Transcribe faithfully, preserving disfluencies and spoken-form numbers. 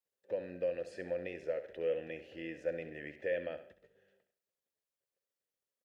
kom donosimo niz aktuelnih i zanimljivih tema.